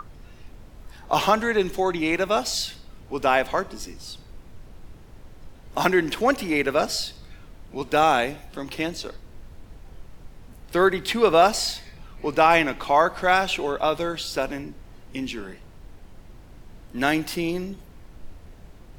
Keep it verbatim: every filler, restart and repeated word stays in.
one hundred forty-eight of us will die of heart disease. one hundred twenty-eight of us will die from cancer. thirty-two of us will die in a car crash or other sudden injury. nineteen